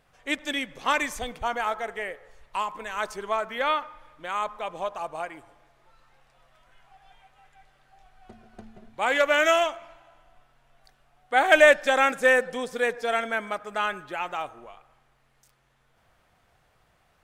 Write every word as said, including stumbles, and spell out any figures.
इतनी भारी संख्या में आकर के आपने आशीर्वाद दिया, मैं आपका बहुत आभारी हूं। भाइयों बहनों, पहले चरण से दूसरे चरण में मतदान ज्यादा हुआ।